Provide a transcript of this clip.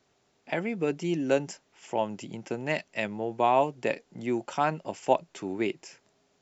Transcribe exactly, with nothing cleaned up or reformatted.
everybody learnt from the Internet and mobile that you can't afford to wait